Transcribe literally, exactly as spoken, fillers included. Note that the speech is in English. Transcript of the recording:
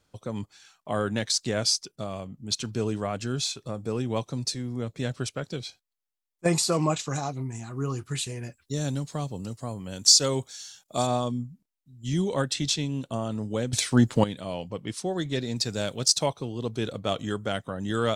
welcome our next guest, uh, Mister Billy Rogers. Uh, Billy, welcome to uh, P I Perspectives. Thanks so much for having me. I really appreciate it. Yeah, no problem. No problem, man. So um, you are teaching on Web three point oh, but before we get into that, let's talk a little bit about your background. You're a,